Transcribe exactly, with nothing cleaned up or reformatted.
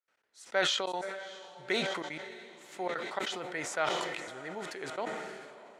special bakery for Kosher Pesach cookies. When they moved to Israel,